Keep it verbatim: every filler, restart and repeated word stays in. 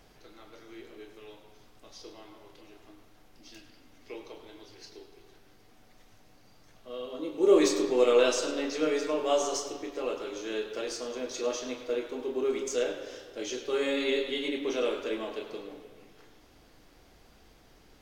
Tak navrhuji, aby bylo hlasováno o tom, že pan inženýr Plouka bude moct vystoupit. Uh, oni budou vystupovat, ale já jsem nejdříve vyzval vás zastupitele, takže tady samozřejmě přihlášených tady k tomuto bude více, takže to je jediný požadavek, který máte k tomu.